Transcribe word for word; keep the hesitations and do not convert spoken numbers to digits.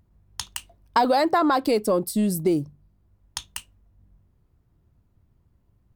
I go enter market on Tuesday.